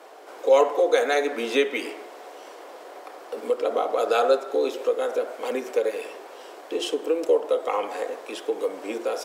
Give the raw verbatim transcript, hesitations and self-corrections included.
court को कहना है कि बीजेपी, मतलब आप अदालत को इस प्रकार से अपमानित करें, तो ये सुप्रीम कोर्ट का काम है कि इसको गंभीरता से